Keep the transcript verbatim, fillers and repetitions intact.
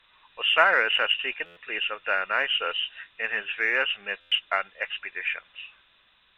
Osiris has taken the place of Dionysus in his various myths and expeditions.